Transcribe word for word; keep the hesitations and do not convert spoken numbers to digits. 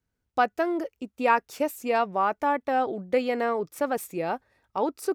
पतङ्ग् इत्याख्यस्य वाताट उड्डयन उत्सवस्य औत्सुक्यं